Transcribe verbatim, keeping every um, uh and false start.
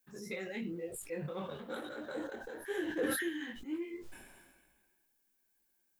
しれないんですけどね